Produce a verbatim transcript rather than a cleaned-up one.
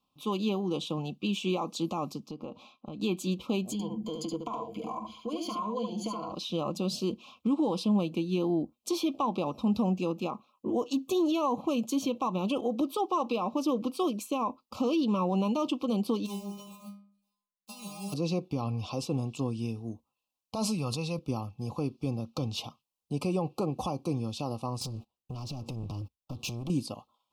做业务的时候，你必须要知道这这个呃业绩推进的这个报表。我也想要问一下老师哦，就是如果我身为一个业务，这些报表通通丢掉，我一定要会这些报表，就我不做报表或者我不做 Excel 可以吗？我难道就不能做业务？这些表你还是能做业务，但是有这些表你会变得更强，你可以用更快更有效的方式拿下订单。举例子哦，